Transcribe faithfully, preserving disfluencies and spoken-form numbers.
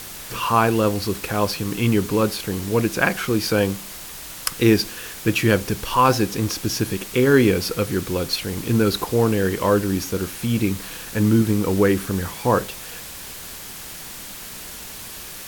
high levels of calcium in your bloodstream. What it's actually saying is that you have deposits in specific areas of your bloodstream, in those coronary arteries that are feeding and moving away from your heart.